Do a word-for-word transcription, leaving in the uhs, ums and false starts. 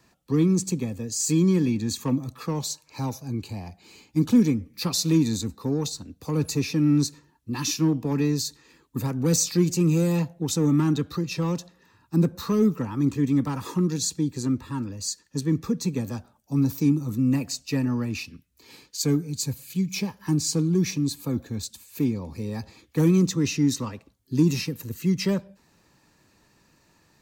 brings together senior leaders from across health and care, including trust leaders, of course, and politicians, national bodies. We've had Wes Streeting here, also Amanda Pritchard, and the programme, including about one hundred speakers and panellists, has been put together on the theme of next generation. So it's a future and solutions-focused feel here, going into issues like leadership for the future,